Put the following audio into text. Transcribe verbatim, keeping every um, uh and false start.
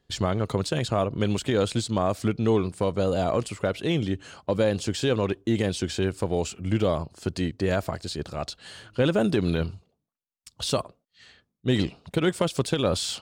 og kommenteringsrater, men måske også lige så meget flytte nålen for, hvad er unsubscribes egentlig, og hvad er en succes, og når det ikke er en succes for vores lyttere, fordi det er faktisk et ret relevant emne. Så, Mikkel, kan du ikke først fortælle os,